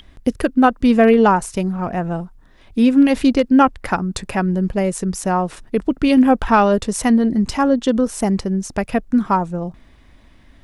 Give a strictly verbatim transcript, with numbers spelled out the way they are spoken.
It could not be very lasting, however. Even if he did not come to Camden Place himself, it would be in her power to send an intelligible sentence by Captain Harville.